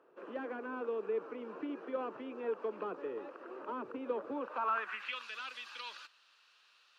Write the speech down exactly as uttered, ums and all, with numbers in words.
Y ha ganado de principio a fin el combate. Ha sido justa la decisión del árbitro.